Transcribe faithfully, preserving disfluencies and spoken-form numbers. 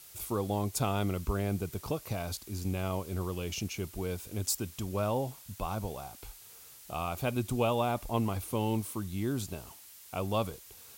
for a long time and a brand that the Cluckcast is now in a relationship with, and it's the Dwell Bible app. Uh, I've had the Dwell app on my phone for years now. I love it.